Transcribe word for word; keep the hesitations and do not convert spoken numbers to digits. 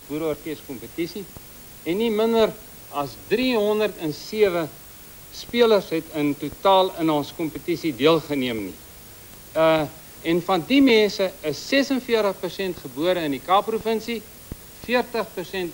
boerorkeskompetisie en nie minder as driehonderd en sewe spelers het in totaal in ons kompetisie deelgeneem nie. Uh, en van die mense is sesenveertig persent gebore in die Kaapprovinsie, veertig persent